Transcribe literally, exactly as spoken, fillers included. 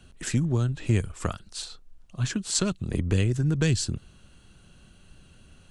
If you weren't here, Franz, I should certainly bathe in the basin.